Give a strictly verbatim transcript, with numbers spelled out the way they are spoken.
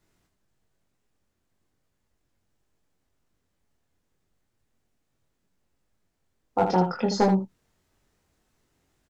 맞아. 그래서